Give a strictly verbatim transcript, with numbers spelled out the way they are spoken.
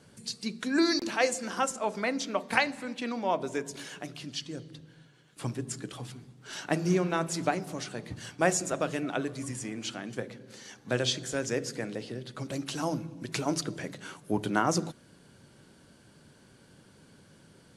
die glühend heißen Hass auf Menschen noch kein Fünkchen Humor besitzt. Ein Kind stirbt, vom Witz getroffen. Ein Neonazi weint vor Schreck. Meistens aber rennen alle, die sie sehen, schreiend weg. Weil das Schicksal selbst gern lächelt, kommt ein Clown mit Clownsgepäck. Rote Nase,